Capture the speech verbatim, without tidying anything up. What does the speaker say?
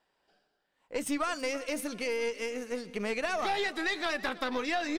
Es Iván, es, es el que es el que me graba. ¡Cállate, deja de tartamudear!